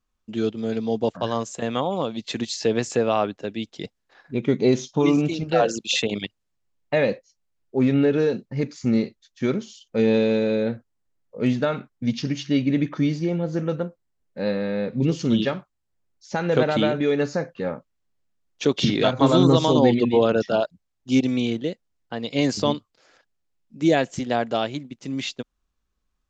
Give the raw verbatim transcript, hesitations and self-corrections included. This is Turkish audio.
diyordum. Öyle MOBA falan sevmem ama Witcher üç seve seve abi tabii ki. Yok yok, Bu e-sporun Steam içinde tarzı bir şey mi? evet, oyunları hepsini tutuyoruz. Ee, o yüzden Witcher üç ile ilgili bir quiz game hazırladım. Ee, bunu Çok iyi. sunacağım. Senle Çok beraber iyi. bir oynasak ya. Çok iyi. Ya, Trikler uzun falan zaman nasıl oldu bu emin arada girmeyeli. Hani en son değilsin. D L C'ler dahil bitirmiştim.